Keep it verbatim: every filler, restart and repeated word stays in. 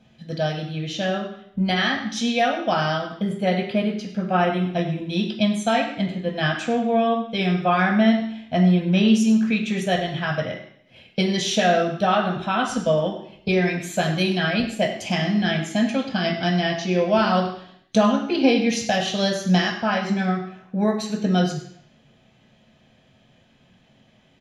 For the Doggy Diva Show, Nat Geo Wild is dedicated to providing a unique insight into the natural world, the environment, and the amazing creatures that inhabit it. In the show Dog Impossible, airing Sunday nights at ten, nine Central Time on Nat Geo Wild, dog behavior specialist Matt Beisner works with the most